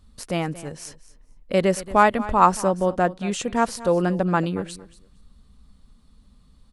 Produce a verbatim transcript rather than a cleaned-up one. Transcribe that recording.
stances. It is quite impossible that you should have stolen the money yourself.